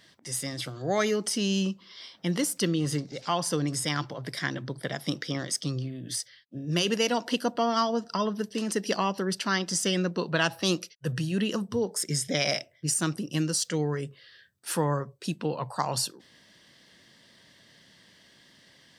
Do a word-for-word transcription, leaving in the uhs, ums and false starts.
descends from royalty. And this to me is also an example of the kind of book that I think parents can use. Maybe they don't pick up on all of, all of the things that the author is trying to say in the book, but I think the beauty of books is that there's something in the story for people across